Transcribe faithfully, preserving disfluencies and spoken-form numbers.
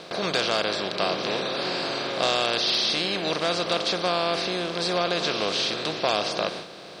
Cum deja rezultatul și urmează doar ce va fi în ziua alegerilor și după asta